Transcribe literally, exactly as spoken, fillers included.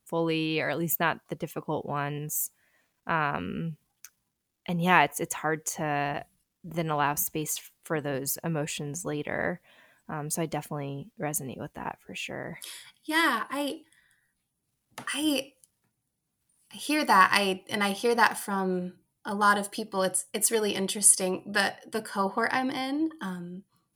fully, or at least not the difficult ones. Um, and yeah, it's it's hard to then allow space for those emotions later. Um, so I definitely resonate with that for sure. Yeah, I I hear that. I and I hear that from a lot of people. It's it's really interesting. The the cohort I'm in, um,